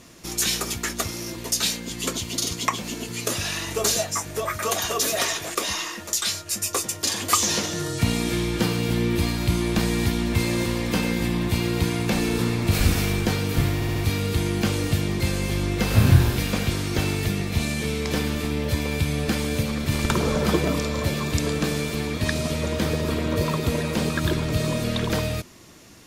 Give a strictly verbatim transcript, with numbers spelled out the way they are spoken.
The best, the, the, the best.